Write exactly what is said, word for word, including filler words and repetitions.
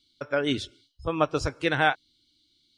تعيش ثم تسكنها